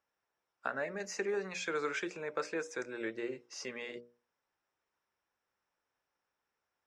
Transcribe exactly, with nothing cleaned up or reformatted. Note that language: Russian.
Она имеет серьезнейшие разрушительные последствия для людей, семей.